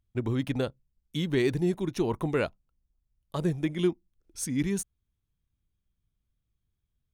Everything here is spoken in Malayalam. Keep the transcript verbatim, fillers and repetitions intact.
അനുഭവിക്കുന്ന ഈ വേദനയെക്കുറിച്ച് ഓർക്കുമ്പഴാ. അതെന്തെങ്കിലും സീരിയസ്